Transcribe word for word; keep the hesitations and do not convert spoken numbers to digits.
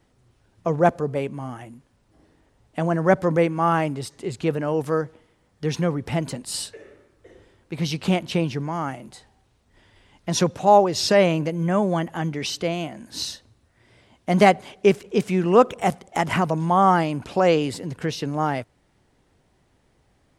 a reprobate mind. And when a reprobate mind is, is given over, there's no repentance because you can't change your mind. And so Paul is saying that no one understands. And that if, if you look at, at how the mind plays in the Christian life,